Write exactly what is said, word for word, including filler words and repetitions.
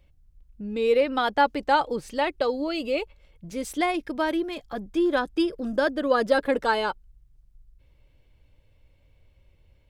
मेरे माता पिता उसलै टऊ होई गे जिसलै इक बारी में अद्धी राती उं'दा दरोआजा खड़काया।